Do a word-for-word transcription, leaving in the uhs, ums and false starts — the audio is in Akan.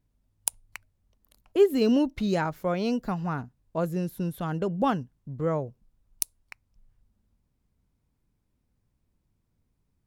Izi mu pii a frɔye nka ho a ɔdze nsunsuando bɔn brɛw.